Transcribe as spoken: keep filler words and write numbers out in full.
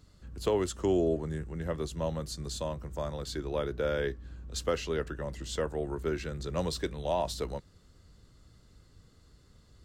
It's always cool when you when you have those moments and the song can finally see the light of day, especially after going through several revisions and almost getting lost at one.